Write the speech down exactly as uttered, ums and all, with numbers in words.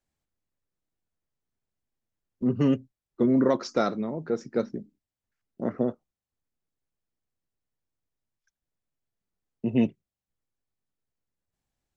Ujú. Como un rockstar, ¿no? Casi, casi. Ajá. Ujú.